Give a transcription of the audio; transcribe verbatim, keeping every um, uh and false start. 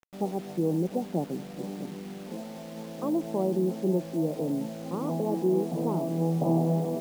Kooperation mit der Förderstiftung. Alle Folgen findet ihr im A R D Cloud.